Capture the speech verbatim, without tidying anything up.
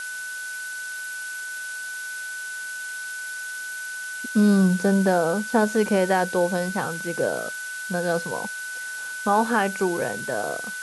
嗯，真的，下次可以再多分享这个那叫什么毛孩主人的